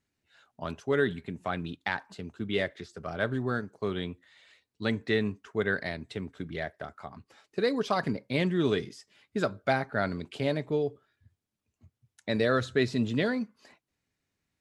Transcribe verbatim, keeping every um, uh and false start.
On Twitter, you can find me at Tim Kubiak just about everywhere, including LinkedIn, Twitter, and tim kubiak dot com. Today, we're talking to Andrew Lees. He's a background in mechanical and aerospace engineering